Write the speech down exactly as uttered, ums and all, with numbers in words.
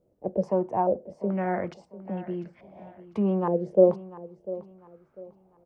episodes out sooner, or just maybe doing uh, just little